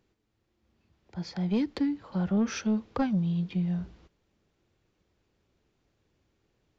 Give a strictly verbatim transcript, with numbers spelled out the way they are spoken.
посоветуй хорошую комедию